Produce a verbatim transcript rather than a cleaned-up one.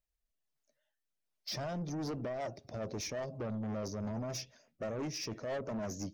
چند روز بعد پادشاه با ملازمانش برای شکار به نزدیک